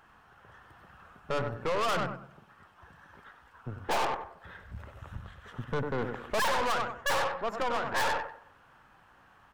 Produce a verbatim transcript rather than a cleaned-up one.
Go on. Let's go on. Let's go on.